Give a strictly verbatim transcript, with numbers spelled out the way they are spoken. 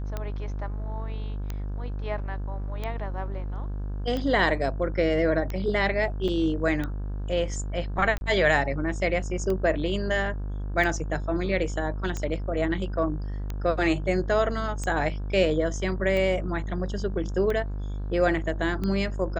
sobre que está muy, muy tierna, como muy agradable, ¿no? Es larga, porque de verdad que es larga y bueno, es, es para llorar, es una serie así súper linda. Bueno, si estás familiarizada con las series coreanas y con, con este entorno, sabes que ellos siempre muestran mucho su cultura y bueno, está tan muy enfocado